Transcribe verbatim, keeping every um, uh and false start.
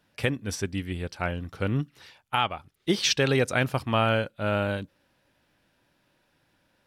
Kenntnisse, die wir hier teilen können. Aber ich stelle jetzt einfach mal äh,